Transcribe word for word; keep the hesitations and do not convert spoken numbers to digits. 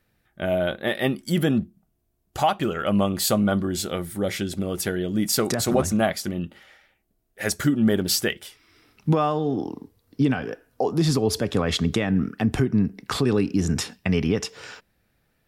uh, and, and even popular among some members of Russia's military elite. So, Definitely. so what's next? I mean, has Putin made a mistake? Well, you know, this is all speculation again, and Putin clearly isn't an idiot.